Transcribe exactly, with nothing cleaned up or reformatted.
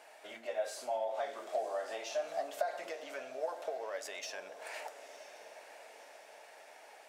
You get a small hyperpolarization, and in fact you get even more polarization